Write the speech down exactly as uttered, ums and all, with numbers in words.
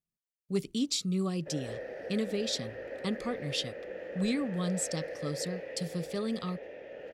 With each new idea, innovation, and partnership, we're one step closer to fulfilling our